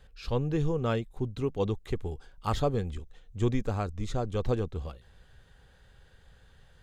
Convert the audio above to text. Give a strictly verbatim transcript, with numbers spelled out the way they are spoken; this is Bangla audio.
সন্দেহ নাই ক্ষুদ্র পদক্ষেপও আশাব্যঞ্জক, যদি তাহার দিশা যথাযথ হয়